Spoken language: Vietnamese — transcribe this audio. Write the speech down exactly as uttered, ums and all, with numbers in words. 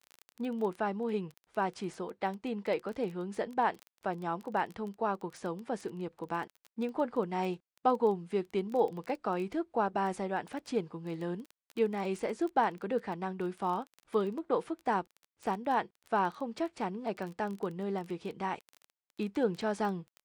Nhưng một vài mô hình và chỉ số đáng tin cậy có thể hướng dẫn bạn và nhóm của bạn thông qua cuộc sống và sự nghiệp của bạn. Những khuôn khổ này bao gồm việc tiến bộ một cách có ý thức qua ba giai đoạn phát triển của người lớn. Điều này sẽ giúp bạn có được khả năng đối phó với mức độ phức tạp, gián đoạn và không chắc chắn ngày càng tăng của nơi làm việc hiện đại. Ý tưởng cho rằng